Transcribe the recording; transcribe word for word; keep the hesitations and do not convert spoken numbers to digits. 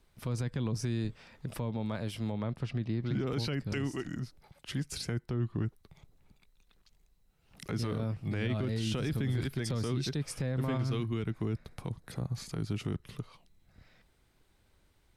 Vorher sagen, höre ich im Fall Moment, ist im Moment fast mein Lieblingspodcast. Ja, ist halt die Schweizer sind auch gut. Also, ja, nein, ja, gut, ey, ich finde ich find so so, ich find so ein gut Podcast, also ist wirklich...